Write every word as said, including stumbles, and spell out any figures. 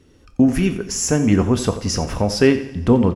où vivent cinq mille ressortissants français, dont nos